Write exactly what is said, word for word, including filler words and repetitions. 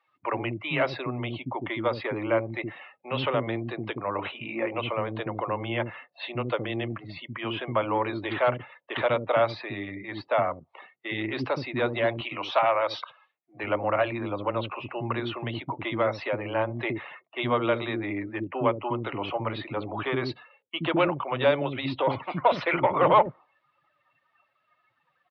prometía ser un México que iba hacia adelante, no solamente en tecnología y no solamente en economía, sino también en principios, en valores, dejar, dejar atrás eh, esta, eh, estas ideas ya anquilosadas de la moral y de las buenas costumbres, un México que iba hacia adelante, que iba a hablarle de, de tú a tú entre los hombres y las mujeres, y que bueno, como ya hemos visto, no se logró.